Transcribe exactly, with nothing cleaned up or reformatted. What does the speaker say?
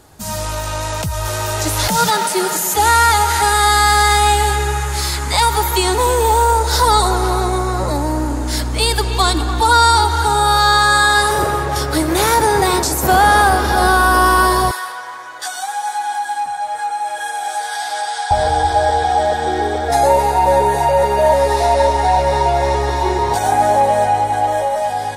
Just hold on to the side, never feel alone. Be the one you want when avalanches fall.